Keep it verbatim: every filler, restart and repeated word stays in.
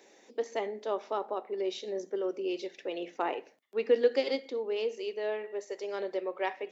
percent of our population is below the age of twenty-five. We could look at it two ways. Either we're sitting on a demographic